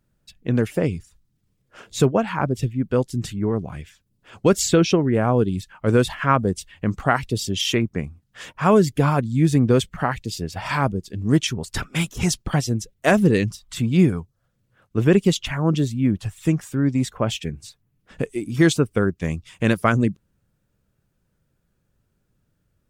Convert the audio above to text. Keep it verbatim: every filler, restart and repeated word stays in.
in their faith. So what habits have you built into your life? What social realities are those habits and practices shaping? How is God using those practices, habits, and rituals to make his presence evident to you? Leviticus challenges you to think through these questions. Here's the third thing, and it finally